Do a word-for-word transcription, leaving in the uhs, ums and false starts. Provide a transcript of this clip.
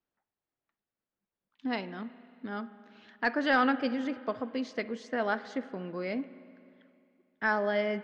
Hej, no, no. Akože ono, keď už ich pochopíš, tak už sa ľahšie funguje, ale